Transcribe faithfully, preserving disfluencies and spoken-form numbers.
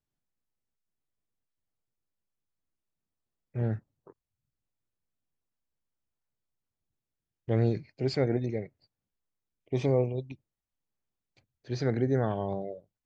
مم. جميل. تريسي مجريدي جامد. تريسي مجريدي تريسي مجريدي مع